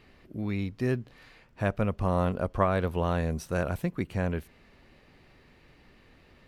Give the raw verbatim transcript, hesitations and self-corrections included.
We did happen upon a pride of lions that I think we counted